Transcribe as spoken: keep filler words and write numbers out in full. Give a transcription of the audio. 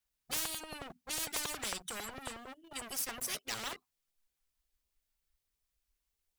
đi đi đâu để trốn những những cái sấm sét đó?